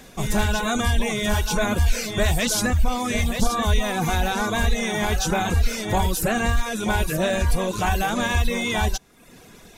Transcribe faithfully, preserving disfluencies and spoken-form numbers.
محترم علی اکبر بهشت پایین پای حرم علی اکبر، فاصله از مدح تو قلم علی اکبر.